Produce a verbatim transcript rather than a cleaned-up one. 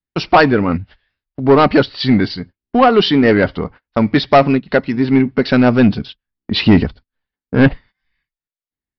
Το Spider-Man. Που μπορώ να πιάσω τη σύνδεση. Πού άλλο συνέβη αυτό? Θα μου πεις υπάρχουν και κάποιοι δίσμηροι που παίξανε Avengers. Ισχύει γι' αυτό. Ε?